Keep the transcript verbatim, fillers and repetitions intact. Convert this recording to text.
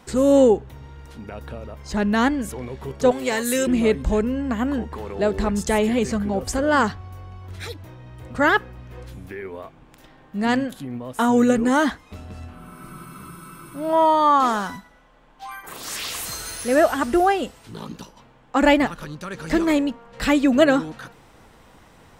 สู้ฉะนั้นจงอย่าลืมเหตุผลนั้นแล้วทำใจให้สงบซะล่ะครับงั้นเอาละนะว้าเลเวลอัพด้วยอะไรน่ะข้างในมีใครอยู่งั้นเหรอ